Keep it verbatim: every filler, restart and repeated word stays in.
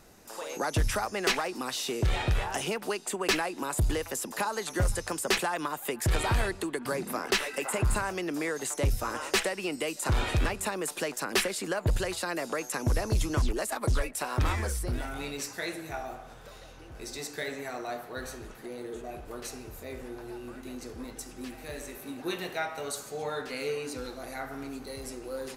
Roger Troutman to write my shit. A hemp wick to ignite my spliff. And some college girls to come supply my fix. Cause I heard through the grapevine they take time in the mirror to stay fine. Study in daytime, nighttime is playtime. Say she love to play shine at break time. Well that means you know me, let's have a great time. I'm a singer. I mean it's crazy how It's just crazy how life works and the creator like works in your favor when things are meant to be. Because if you wouldn't have got those four days or like however many days it was